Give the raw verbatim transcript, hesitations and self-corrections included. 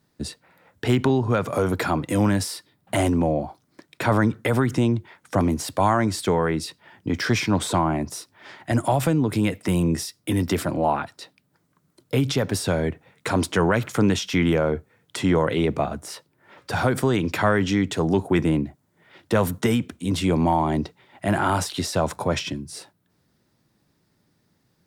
people who have overcome illness, and more, covering everything from inspiring stories, nutritional science, and often looking at things in a different light. Each episode comes direct from the studio to your earbuds to hopefully encourage you to look within, delve deep into your mind, and ask yourself questions.